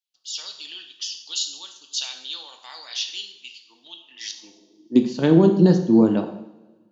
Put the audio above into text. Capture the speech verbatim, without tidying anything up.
Deg tɣiwant n At Dwala.